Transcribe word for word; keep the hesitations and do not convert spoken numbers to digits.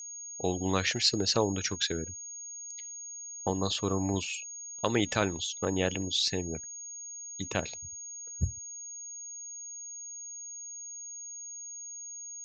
Olgunlaşmışsa mesela onu da çok severim. Ondan sonra muz. Ama ithal muz. Ben yerli muzu sevmiyorum. İthal.